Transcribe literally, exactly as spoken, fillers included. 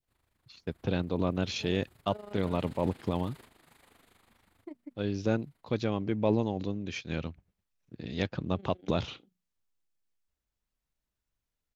İşte trend olan her şeye Doğru. atlıyorlar balıklama. O yüzden kocaman bir balon olduğunu düşünüyorum. E, Yakında Hmm. patlar.